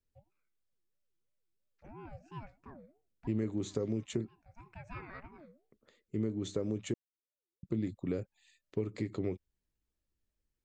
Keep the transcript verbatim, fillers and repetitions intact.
Y me gusta mucho, y me gusta mucho la película porque como